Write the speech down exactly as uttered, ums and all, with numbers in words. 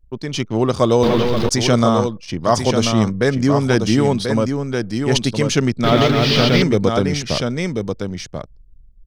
רוטין שיקבעו לך לעוד חצי שנה, שבעה חודשים, בין דיון לדיון, זאת אומרת, יש תיקים שמתנהלים שנים בבתי משפט.